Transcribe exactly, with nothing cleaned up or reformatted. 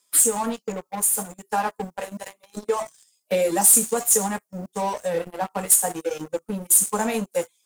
azioni che lo possano aiutare a comprendere meglio eh, la situazione appunto eh, nella quale sta vivendo. Quindi sicuramente